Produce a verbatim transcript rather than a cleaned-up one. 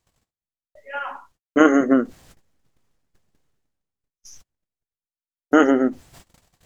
हम्म हम्म हम्म हम्म हम्म हम्म।